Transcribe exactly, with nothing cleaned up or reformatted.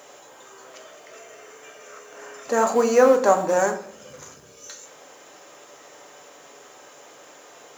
Ты охуела там, да?